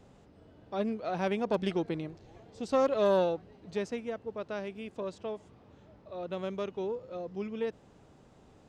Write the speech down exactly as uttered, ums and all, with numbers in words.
and uh, having a public opinion. So sir, uh, जैसे कि आपको पता है कि फर्स्ट ऑफ नवंबर को बुलबुले